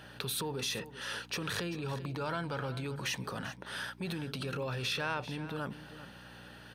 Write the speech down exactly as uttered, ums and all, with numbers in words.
تو صبح بشه، چون خیلی ها بیدارن و رادیو گوش میکنن. میدونی دیگه راه شب، نمیدونم